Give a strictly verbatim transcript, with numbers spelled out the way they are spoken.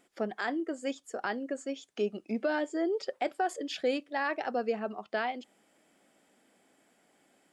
von Angesicht zu Angesicht gegenüber sind, etwas in Schräglage, aber wir haben auch da